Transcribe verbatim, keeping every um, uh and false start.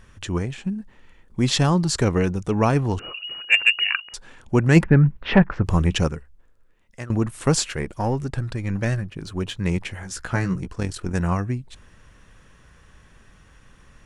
situation, we shall discover that the rival would make them checks upon each other, and would frustrate all of the tempting advantages which nature has kindly placed within our reach.